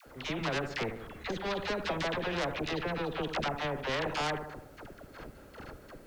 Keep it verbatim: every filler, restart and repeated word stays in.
जी नमस्ते। इस वर्ष कंपैटिबल एप्लीकेशन को उसको बनाते हैं वेयर हार्ट